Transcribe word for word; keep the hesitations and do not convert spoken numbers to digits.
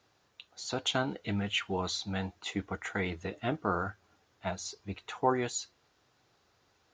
Such an image was meant to portray the emperor as victorious.